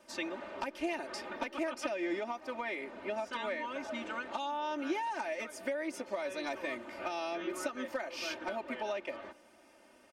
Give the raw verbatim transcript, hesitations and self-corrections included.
Single? I can't. I can't tell you. You'll have to wait. You'll have Sound to wait. Wise, new direction? Um, yeah, it's very surprising, I think. Um, it's something fresh. I hope people like it.